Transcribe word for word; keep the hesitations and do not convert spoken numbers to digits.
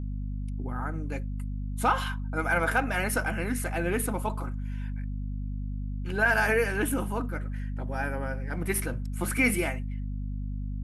وعندك صح. انا انا بخمن، انا لسه انا لسه انا لسه بفكر. لا لا انا لسه بفكر. طب يا عم تسلم، فوسكيز يعني.